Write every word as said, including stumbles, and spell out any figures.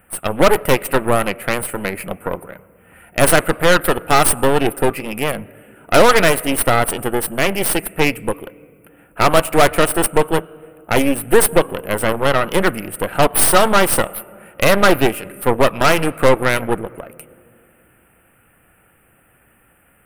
on what it takes to run a transformational program. As I prepared for the possibility of coaching again, I organized these thoughts into this ninety-six page booklet. How much do I trust this booklet? I used this booklet as I went on interviews to help sell myself and my vision for what my new program would look like.